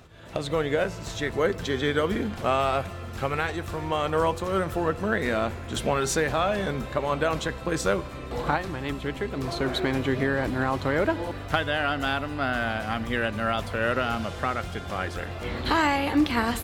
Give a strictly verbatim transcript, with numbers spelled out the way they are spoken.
How's it going, you guys? It's Jake White, J J W, uh, coming at you from uh, Norrell Toyota in Fort McMurray. Uh, just wanted to say hi and come on down, check the place out. Hi, my name's Richard. I'm the service manager here at Norrell Toyota. Hi there, I'm Adam. Uh, I'm here at Norrell Toyota. I'm a product advisor. Hi, I'm Cass.